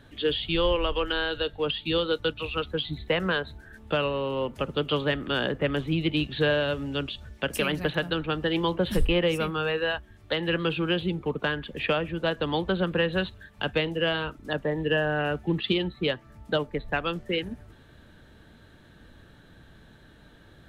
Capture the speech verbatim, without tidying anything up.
La bona adequació de tots els nostres sistemes per, per tots els dem, temes hídrics, eh, doncs, perquè sí, l'any passat doncs, vam tenir molta sequera i sí. vam haver de prendre mesures importants. Això ha ajudat a moltes empreses a prendre, a prendre consciència del que estaven fent